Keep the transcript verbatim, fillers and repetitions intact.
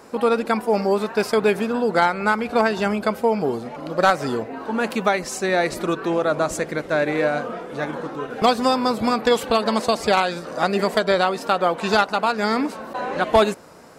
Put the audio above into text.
Cultura de Campo Formoso ter seu devido lugar na microrregião em Campo Formoso, no Brasil. Como é que vai ser a estrutura da Secretaria de Agricultura? Nós vamos manter os programas sociais a nível federal e estadual que já trabalhamos. Já pode